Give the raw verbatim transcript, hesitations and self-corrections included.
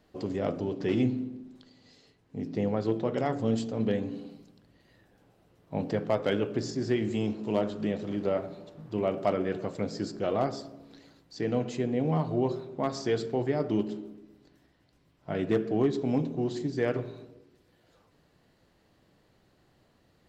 do viaduto aí, e tem mais outro agravante também. Há um tempo atrás eu precisei vir pro lado de dentro ali da, do lado paralelo com a Francisco Galás, você não tinha nenhuma rua com acesso para o viaduto. Aí depois, com muito custo, fizeram